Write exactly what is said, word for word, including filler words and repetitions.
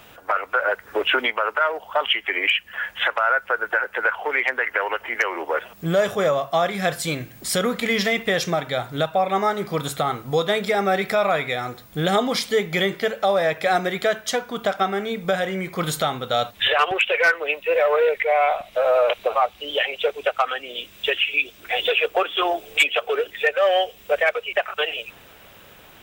بغداد بوچونی بغداد خلشي تريش سفارت تدخلي هندك دولتي دولوبر لا خويا آري هرچين سروکی لیجنەی پێشمەرگە لە پارلەمانی کوردستان بۆ دەنگی ئەمریکا ڕایگەیاند لە هەموو شتێک گرنگتر ئەوەیە کە ئەمریکا چەک و تەقەمەنی بە هەرێمی کوردستان بدات لە هەموو شتەکان مهمتر ئەوەیە کە بەڕاستی یعنی چەک و تەقەمەنی چەکی چەکی قورس و چەکی قورس لەگەڵ بەتابەتی تەقەمەنی